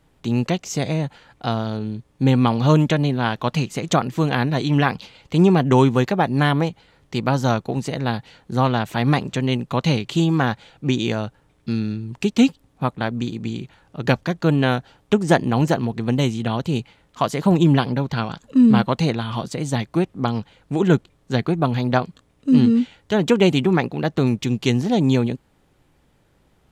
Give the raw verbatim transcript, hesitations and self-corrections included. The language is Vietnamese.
tính cách sẽ uh, mềm mỏng hơn, cho nên là có thể sẽ chọn phương án là im lặng. Thế nhưng mà đối với các bạn nam ấy thì bao giờ cũng sẽ là do là phái mạnh, cho nên có thể khi mà bị uh, um, kích thích hoặc là bị bị uh, gặp các cơn uh, tức giận, nóng giận một cái vấn đề gì đó thì họ sẽ không im lặng đâu Thảo ạ. Ừ. Mà có thể là họ sẽ giải quyết bằng vũ lực, giải quyết bằng hành động. Ừ. Ừ. Tức là trước đây thì Đức Mạnh cũng đã từng chứng kiến rất là nhiều những